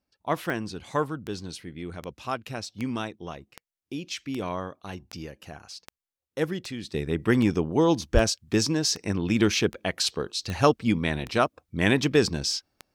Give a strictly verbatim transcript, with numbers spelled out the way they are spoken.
Our friends at Harvard Business Review have a podcast you might like, H B R IdeaCast. Every Tuesday, they bring you the world's best business and leadership experts to help you manage up, manage a business,